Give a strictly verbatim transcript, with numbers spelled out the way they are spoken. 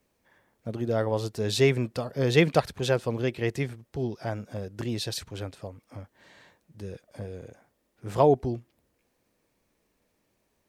Na drie dagen was het uh, zevenentachtig procent van de recreatieve pool en uh, drieënzestig procent van uh, de uh, vrouwenpool.